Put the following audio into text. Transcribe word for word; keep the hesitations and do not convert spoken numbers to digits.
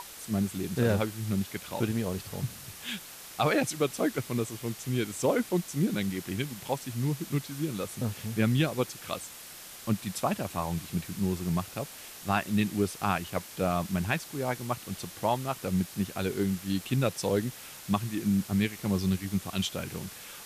meines Lebens. Ja. Da habe ich mich noch nicht getraut. Würde ich mich auch nicht trauen. Aber er ist überzeugt davon, dass es funktioniert. Es soll funktionieren angeblich. Ne? Du brauchst dich nur hypnotisieren lassen. Okay. Wäre mir aber zu krass. Und die zweite Erfahrung, die ich mit Hypnose gemacht habe, war in den U S A. Ich habe da mein Highschool-Jahr gemacht und zur Prom-Nacht, damit nicht alle irgendwie Kinder zeugen, machen die in Amerika mal so eine Riesenveranstaltung.